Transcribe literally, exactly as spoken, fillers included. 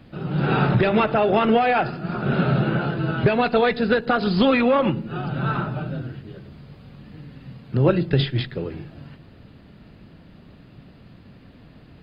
بیا ما ته افغان وایاست بیا ما ته وایي چې زه تاسو زوی وم نو ولې تشویش کوئ